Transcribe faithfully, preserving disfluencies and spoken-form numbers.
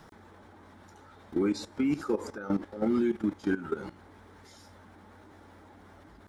We speak of them only to children.